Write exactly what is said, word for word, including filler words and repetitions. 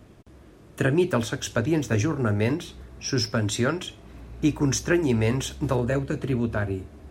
Tramita els expedients d'ajornaments, suspensions i constrenyiments del deute tributari.